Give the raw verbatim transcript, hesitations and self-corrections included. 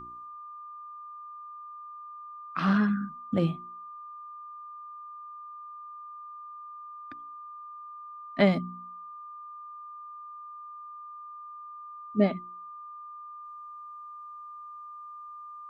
아, 네. 네. 네.